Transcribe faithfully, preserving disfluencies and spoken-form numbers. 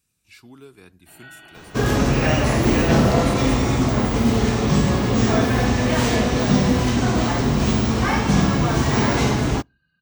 Die Schule werden die Fünftklässler.